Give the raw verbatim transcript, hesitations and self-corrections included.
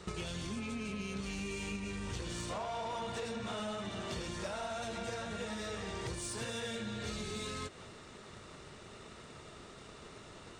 خادمم که درگه حسینی